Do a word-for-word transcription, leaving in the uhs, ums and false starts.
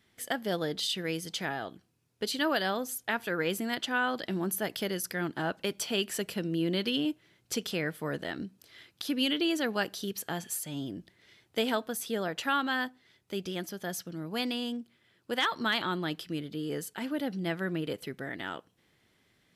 It takes a village to raise a child. But you know what else? After raising that child, and once that kid is grown up, it takes a community to care for them. Communities are what keeps us sane. They help us heal our trauma. They dance with us when we're winning. Without my online communities, I would have never made it through burnout.